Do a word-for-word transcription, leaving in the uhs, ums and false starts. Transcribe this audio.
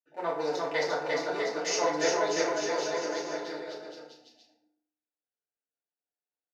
conegudes amb aquesta, aquesta, aquesta, són